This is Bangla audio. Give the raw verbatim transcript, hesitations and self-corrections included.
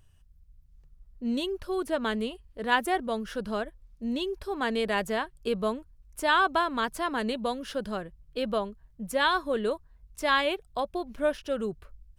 নিংথৌজা মানে রাজার বংশধর, নিংথো মানে রাজা এবং চা বা মাচা মানে বংশধর এবং জা হল চা এর অপভ্রষ্ট রূপ।